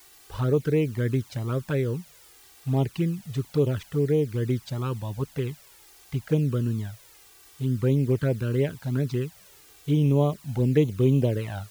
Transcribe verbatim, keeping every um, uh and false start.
ᱵᱷᱟᱨᱚᱛ ᱨᱮ ᱜᱟᱹᱰᱤ ᱪᱟᱞᱟᱣ ᱛᱟᱭᱚᱢ ᱢᱟᱨᱠᱤᱱ ᱡᱩᱠᱛᱚᱨᱟᱥᱴᱨᱚ ᱨᱮ ᱜᱟᱹᱰᱤ ᱪᱟᱞᱟᱣ ᱵᱟᱵᱚᱫᱛᱮ ᱴᱤᱠᱟᱹᱱ ᱵᱟᱹᱱᱩᱧᱟ ᱾ ᱤᱧ ᱵᱟᱹᱧ ᱜᱚᱴᱟ ᱫᱟᱲᱮᱭᱟᱜ ᱠᱟᱱᱟ ᱡᱮ ᱤᱧ ᱱᱚᱣᱟ ᱵᱚᱱᱫᱮᱡ ᱵᱟᱹᱧ ᱫᱟᱲᱮᱭᱟᱜᱼᱟ ᱾